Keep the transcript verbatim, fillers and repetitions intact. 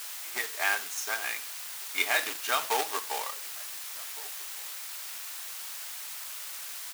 hit and sank. He had to jump overboard.